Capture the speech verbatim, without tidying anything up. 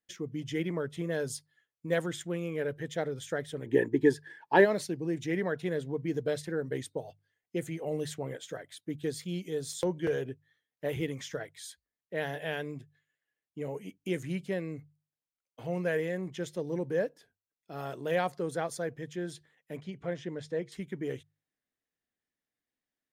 would be J D Martinez never swinging at a pitch out of the strike zone again, because I honestly believe J D Martinez would be the best hitter in baseball if he only swung at strikes, because he is so good at hitting strikes. And, and you know, if he can hone that in just a little bit, uh, lay off those outside pitches and keep punishing mistakes, he could be a